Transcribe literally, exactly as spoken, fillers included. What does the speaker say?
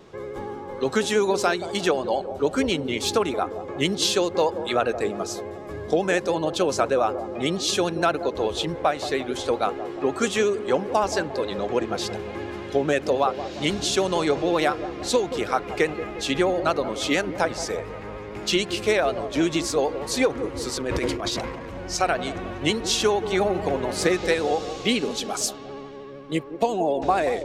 ろくじゅうごさい以上のろくにんにひとりが認知症と言われています。公明党の調査では、認知症になることを心配している人が ろくじゅうよんパーセント に上りました。公明党は認知症の予防や早期発見・治療などの支援体制、地域ケアの充実を強く進めてきました。さらに認知症基本法の制定をリードします。日本を前へ